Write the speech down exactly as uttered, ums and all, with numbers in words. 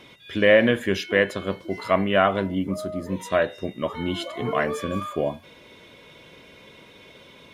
Pläne für spätere Programmjahre liegen zu diesem Zeitpunkt noch nicht im Einzelnen vor.